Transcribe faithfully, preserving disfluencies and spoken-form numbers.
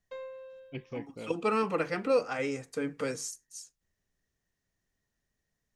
Como Exacto. Superman, por ejemplo, ahí estoy pues